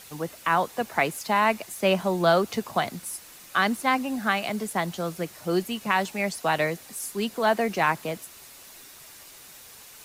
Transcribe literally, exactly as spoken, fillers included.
without the price tag, say hello to Quince. I'm snagging high-end essentials like cozy cashmere sweaters, sleek leather jackets,